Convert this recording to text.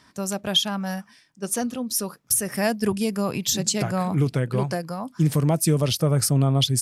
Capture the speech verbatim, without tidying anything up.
to zapraszamy do Centrum Psyche drugiego i trzeciego tak, lutego. lutego. Informacje o warsztatach są na naszej